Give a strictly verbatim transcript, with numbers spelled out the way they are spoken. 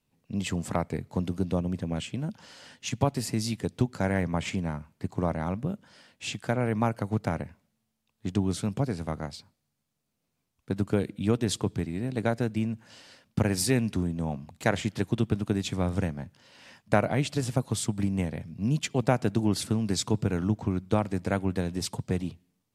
niciun frate conducând o anumită mașină și poate să zică tu care ai mașina de culoare albă și care are marca cu tare. Deci Duhul Sfânt poate să facă asta. Pentru că e o descoperire legată din prezentul unui om, chiar și trecutul pentru că de ceva vreme. Dar aici trebuie să fac o subliniere. Niciodată Duhul Sfânt nu descoperă lucruri doar de dragul de a le descoperi.